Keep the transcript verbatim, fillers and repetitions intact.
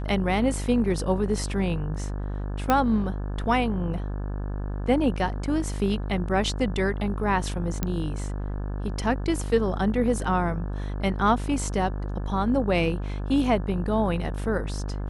and ran his fingers over the strings. Trum, twang. Then he got to his feet and brushed the dirt and grass from his knees. He tucked his fiddle under his arm, and off he stepped upon the way he had been going at first.